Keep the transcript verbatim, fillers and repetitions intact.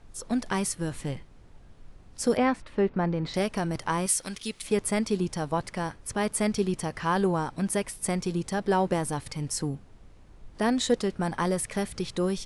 und Eiswürfel. Zuerst füllt man den Shaker mit Eis und gibt vier Zentiliter Wodka, zwei Zentiliter Kahlua und sechs Zentiliter Blaubeersaft hinzu. Dann schüttelt man alles kräftig durch